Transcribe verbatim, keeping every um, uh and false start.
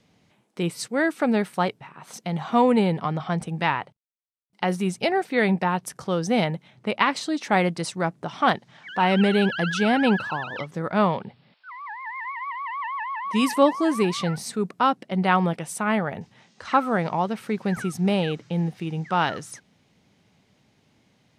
They swerve from their flight paths and hone in on the hunting bat. As these interfering bats close in, they actually try to disrupt the hunt by emitting a jamming call of their own. These vocalizations swoop up and down like a siren, covering all the frequencies made in the feeding buzz.